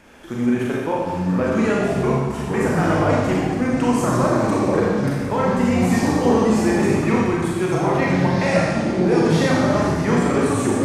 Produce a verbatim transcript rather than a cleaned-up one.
Au niveau des frais de port, bah, il y a un boulot, mais ça a un travail qui est plutôt sympa, plutôt complet. Quand on dit, c'est tout pour nous dire, c'est des vidéos pour une structure de projet, R, l'air de chair, on a des vidéos sur les réseaux sociaux.